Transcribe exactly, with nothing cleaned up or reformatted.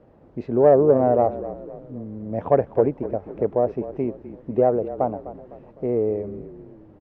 y sin lugar a dudas una de las mejores políticas que pueda existir de habla hispana. Eh,